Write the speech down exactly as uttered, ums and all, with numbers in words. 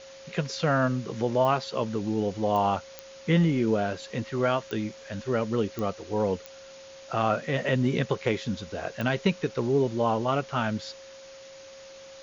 concerned the loss of the rule of law in the U S and throughout the and throughout really throughout the world, uh, and, and the implications of that. And I think that the rule of law, a lot of times,